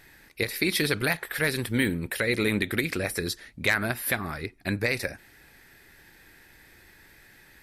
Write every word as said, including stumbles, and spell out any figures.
It features a black crescent moon cradling the Greek letters Gamma, Phi, and Beta.